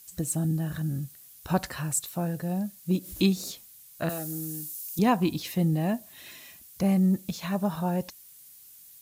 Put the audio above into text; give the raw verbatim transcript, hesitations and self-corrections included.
besonderen Podcast-Folge, wie ich, ähm, ja, wie ich finde, denn ich habe heute